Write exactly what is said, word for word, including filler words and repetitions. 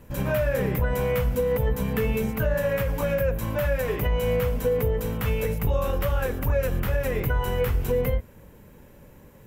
Stay with me, stay with me, explore life with me.